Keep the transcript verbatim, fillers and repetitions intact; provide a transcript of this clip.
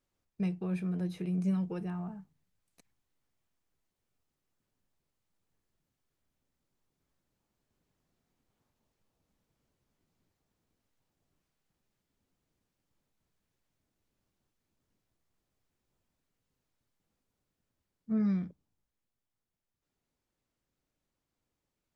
美国什么的去邻近的国家玩。嗯